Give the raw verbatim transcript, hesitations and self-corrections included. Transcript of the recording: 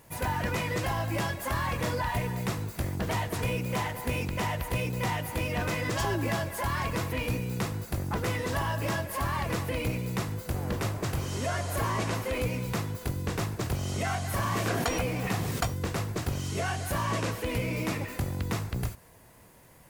Try to really love your tiger life. That's neat, that's neat, that's neat, that's neat. I really love your tiger feet. I really love your tiger feet. Your tiger feet. Your tiger feet. Your tiger feet.